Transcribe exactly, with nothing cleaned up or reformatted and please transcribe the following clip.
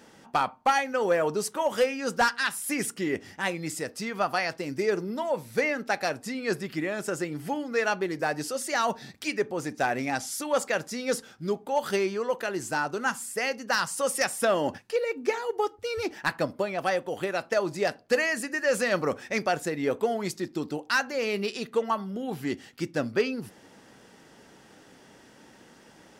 Papai Noel dos Correios da Assisc. A iniciativa vai atender noventa cartinhas de crianças em vulnerabilidade social que depositarem as suas cartinhas no correio localizado na sede da associação. Que legal, Botini! A campanha vai ocorrer até o dia treze de dezembro, em parceria com o Instituto A D N e com a M U V, que também